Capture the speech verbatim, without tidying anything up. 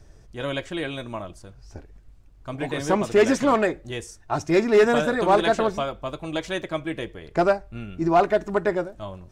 ఇరవై లక్షల ఇళ్ల నిర్మాణాలు సార్. సరే, కంప్లీట్ సమ్ స్టేజెస్ లో ఉన్నాయి. ఆ స్టేజ్ లో ఏదైనా సరే వాళ్ళు కట్టవచ్చు. పదకొండు లక్షలు అయితే కంప్లీట్ అయిపోయాయి కదా, ఇది వాళ్ళు కట్టబట్టే కదా. అవును.